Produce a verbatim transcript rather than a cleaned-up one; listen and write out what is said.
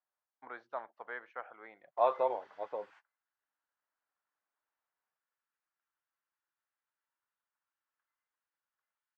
عمره يزيد عن الطبيعي بشوية حلوين يعني. آه طبعًا، آه طبعًا.